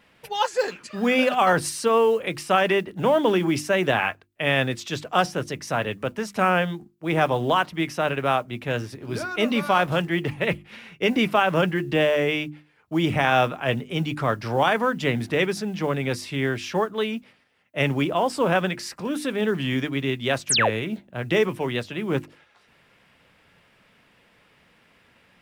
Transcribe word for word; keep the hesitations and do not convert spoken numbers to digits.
wasn't. We are so excited. Normally we say that, and it's just us that's excited. But this time we have a lot to be excited about because it was yeah, Indy five hundred day. Indy five hundred day. We have an IndyCar driver, James Davison, joining us here shortly. And we also have an exclusive interview that we did yesterday, uh, day before yesterday, with